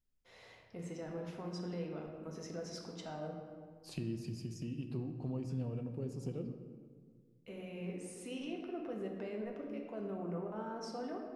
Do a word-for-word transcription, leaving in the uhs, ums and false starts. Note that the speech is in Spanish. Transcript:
Él se llama Alfonso Leiva, no sé si lo has escuchado. Sí, sí, sí, sí. ¿Y tú como diseñadora no puedes hacer eso? Eh, sí, pero pues depende porque cuando uno va solo,